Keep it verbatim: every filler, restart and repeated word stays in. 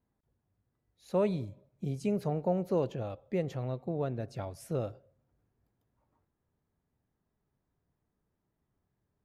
所以已经从工作者变成了顾问的角色。